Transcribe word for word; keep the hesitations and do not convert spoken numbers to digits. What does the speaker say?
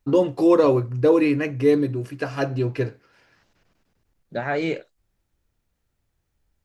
عندهم كورة والدوري هناك جامد وفي تحدي وكده. ده حقيقة.